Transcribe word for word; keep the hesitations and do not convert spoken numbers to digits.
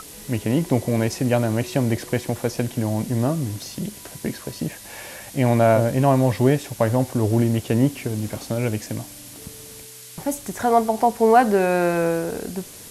mécanique. Donc on a essayé de garder un maximum d'expressions faciales qui le rendent humain, même s'il est très peu expressif. Et on a énormément joué sur, par exemple, le roulé mécanique du personnage avec ses mains. En fait, c'était très important pour moi de, de